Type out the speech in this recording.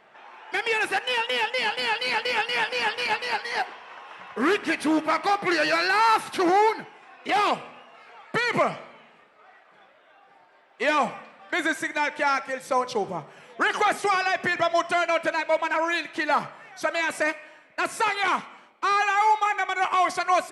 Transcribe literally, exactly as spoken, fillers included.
Let me understand. Kneel, kneel, kneel, kneel, kneel, kneel, kneel, kneel, kneel, kneel, kneel. Ricky Trooper, go play your last tune. Yo, people. Yo, busy signal can't kill Sound Trooper. Request to all the people who turn out tonight, but man a real killer. So me I say, that song ya, all the women in the house and us